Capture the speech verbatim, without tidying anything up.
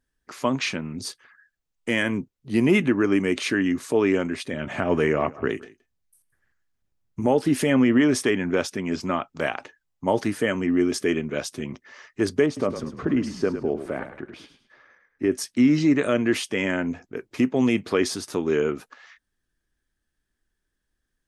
functions, and you need to really make sure you fully understand how they operate. Multifamily real estate investing is not that. Multifamily real estate investing is based on some pretty simple factors. It's easy to understand that people need places to live.